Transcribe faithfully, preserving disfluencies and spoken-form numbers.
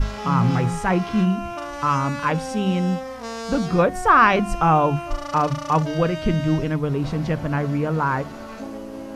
um, my psyche. Um, I've seen the good sides of, of, of what it can do in a relationship, and I realized